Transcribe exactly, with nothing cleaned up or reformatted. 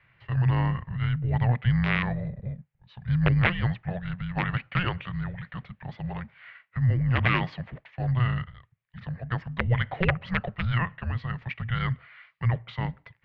För jag menar, vi har ju båda varit inne och, och som i många genusbolag är vi varje vecka egentligen i olika typer av sammanhang. Hur många det är som fortfarande liksom har ganska dålig koll på sina kopior, kan man ju säga, första grejen. Men också att